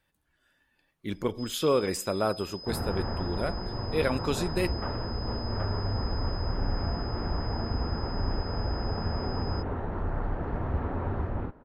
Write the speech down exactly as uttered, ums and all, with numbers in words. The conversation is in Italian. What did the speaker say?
Il propulsore installato su questa vettura era un cosiddetto